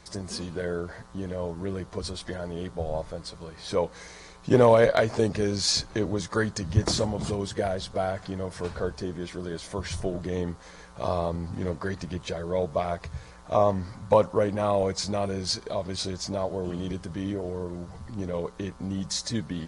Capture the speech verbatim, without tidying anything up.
consistency there, you know, really puts us behind the eight ball offensively. So, you know, I, I think is it was great to get some of those guys back, you know, for Cartavius, really his first full game. Um, you know, great to get Jirel back. Um, but right now it's not as, obviously it's not where we need it to be, or, you know, it needs to be.